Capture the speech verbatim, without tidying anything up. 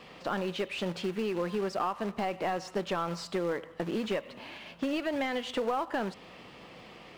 on Egyptian T V, where he was often pegged as the Jon Stewart of Egypt. He even managed to welcome